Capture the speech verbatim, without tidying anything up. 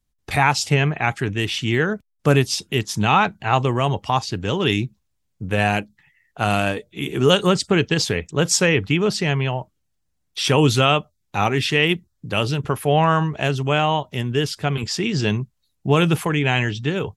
past him after this year, but it's it's not out of the realm of possibility that uh, let, let's put it this way. Let's say if Deebo Samuel shows up out of shape, doesn't perform as well in this coming season, what do the 49ers do?